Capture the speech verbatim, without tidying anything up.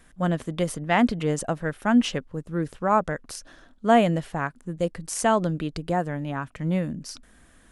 One of the disadvantages of her friendship with Ruth Roberts lay in the fact that they could seldom be together in the afternoons.